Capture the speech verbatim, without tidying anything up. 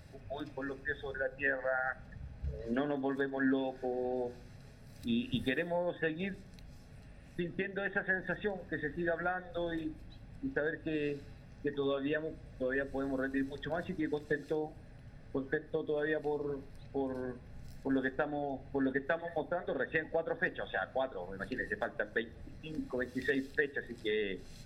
voy por los pies sobre la tierra, no nos volvemos locos y, y queremos seguir sintiendo esa sensación, que se siga hablando y, y saber que, que todavía todavía podemos rendir mucho más y que contento contento todavía por por por lo que estamos por lo que estamos mostrando recién cuatro fechas, o sea cuatro, imagínense, faltan veinticinco, veintiséis fechas, así que